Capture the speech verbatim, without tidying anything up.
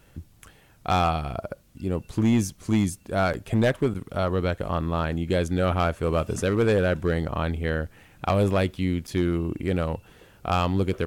uh, you know, please, please uh, connect with uh, Rebecca online. You guys know how I feel about this. Everybody that I bring on here, I always like you to, you know, um, look at their